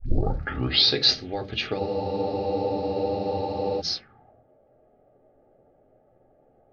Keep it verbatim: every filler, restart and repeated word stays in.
Crew sixth War Patrol.